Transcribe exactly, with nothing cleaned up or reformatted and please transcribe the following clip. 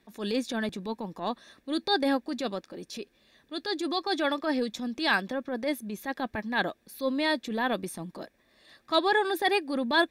Police जड़े युवक मृतदेह को जबत करिछि। मृत युवक जनक हेउछंती आंध्र प्रदेश विशाखापाटनार सोम्या चुला रविशंकर। खबर अनुसार गुरुवार